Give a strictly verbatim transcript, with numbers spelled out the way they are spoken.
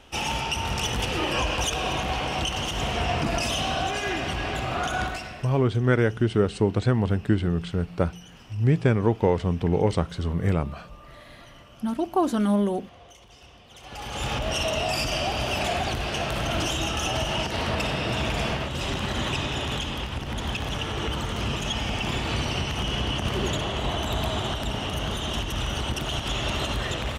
Mä haluaisin, Merja, kysyä sulta semmoisen kysymyksen, että miten rukous on tullut osaksi sun elämää? No rukous on ollut